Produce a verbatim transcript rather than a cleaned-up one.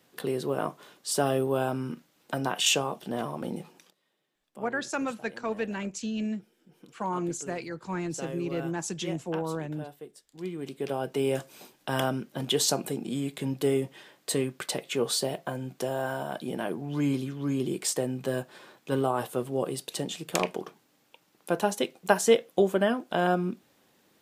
as well. So, um, and that's sharp now. I mean, what are some of the COVID nineteen prongs that your clients so, have needed uh, messaging yeah, for? And perfect, really, really good idea, um, and just something that you can do to protect your set and uh, you know, really, really extend the the life of what is potentially cardboard. Fantastic. That's it all for now. Um,